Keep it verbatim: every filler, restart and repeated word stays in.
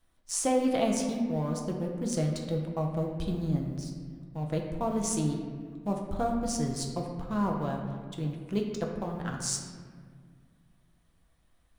Say it as he was the representative of opinions, of a policy, of purposes, of power to inflict upon us.